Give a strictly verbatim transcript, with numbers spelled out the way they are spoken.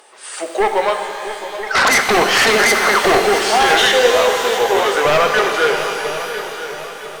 Foucault, comment? Foucault, chéri Foucault. Ah, chéri Foucault. C'est pas la même chose.